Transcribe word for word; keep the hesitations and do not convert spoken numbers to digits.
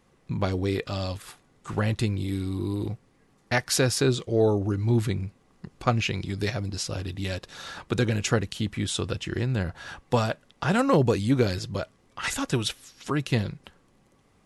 by way of granting you accesses or removing, punishing you. They haven't decided yet, but they're going to try to keep you so that you're in there. But I don't know about you guys, but I thought that was freaking